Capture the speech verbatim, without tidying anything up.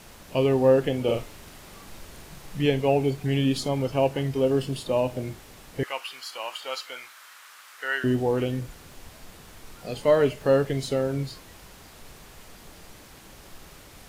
other work and to be involved with the community some with helping deliver some stuff and pick up some stuff. So that's been very rewarding. As far as prayer concerns,